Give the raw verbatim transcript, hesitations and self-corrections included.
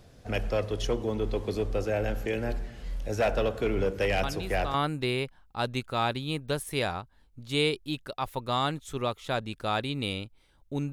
Megtartott sok gondot okozott az ellenfélnek, ezáltal a körülötte játszók Pakistan दे अधिकारियें दस्सेआ जे इक अफगान सुरक्षा अधिकारी ने